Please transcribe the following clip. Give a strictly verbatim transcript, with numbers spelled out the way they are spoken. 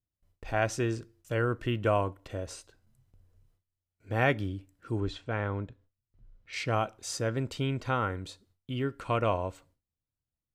passes therapy dog test. Maggie, who was found shot seventeen times, ear cut off,